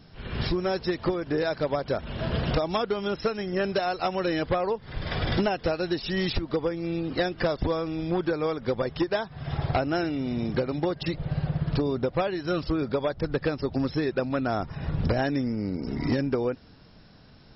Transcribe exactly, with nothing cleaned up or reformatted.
suna ce kawai da ya bata. To amma domin sanin yadda al'amuran ya faro, ina tare da shi shugaban 'yan kasuwan mu da lawal gabaki ɗaya a nan garin Bauchi. To da fari zan so ya gabatar da kansa kuma sai ya dan mana bayanin yadda wani